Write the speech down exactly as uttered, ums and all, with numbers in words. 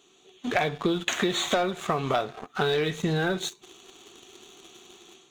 a good crystal from bad, and everything else